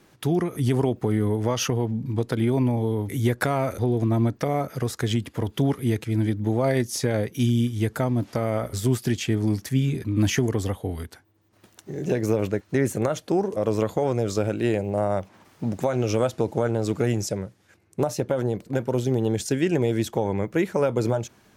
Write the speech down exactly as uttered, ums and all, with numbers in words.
Тур Європою вашого батальйону. Яка головна мета? Розкажіть про тур, як він відбувається і яка мета зустрічі в Литві, на що ви розраховуєте? Як завжди. Дивіться, наш тур розрахований взагалі на буквально живе спілкування з українцями. У нас є певні непорозуміння між цивільними і військовими. Приїхали, аби зменшити